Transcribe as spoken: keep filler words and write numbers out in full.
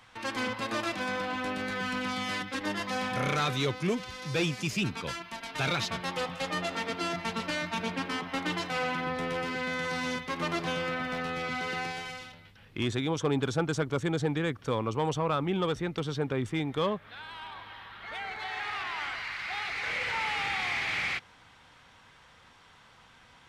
Radio Club veinticinco, Tarrasa. Y seguimos con interesantes actuaciones en directo. Nos vamos ahora a mil novecientos sesenta y cinco.